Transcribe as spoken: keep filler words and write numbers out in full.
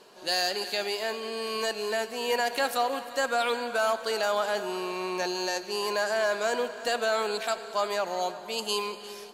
ذلك بأن الذين كفروا اتبعوا الباطل وأن الذين آمنوا اتبعوا الحق من ربهم